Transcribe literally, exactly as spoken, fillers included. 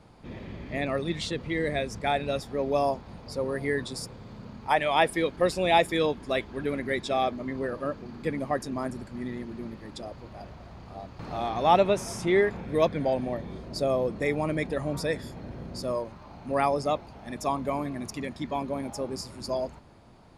And our leadership here has guided us real well. So we're here just, I know I feel, personally, I feel like we're doing a great job. I mean, we're, we're getting the hearts and minds of the community, and we're doing a great job with that. Uh, uh, a lot of us here grew up in Baltimore, so they want to make their home safe. So morale is up, and it's ongoing, and it's going to keep on going until this is resolved.